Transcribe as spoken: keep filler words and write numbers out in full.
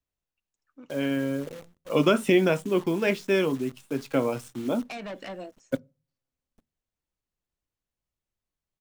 Ee, O da senin aslında okulunla eşdeğer oldu. İkisi de açık hava aslında. Evet, evet.